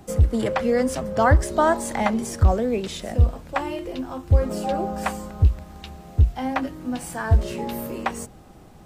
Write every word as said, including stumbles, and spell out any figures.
The appearance of dark spots and discoloration. So apply it in upward strokes and massage your face.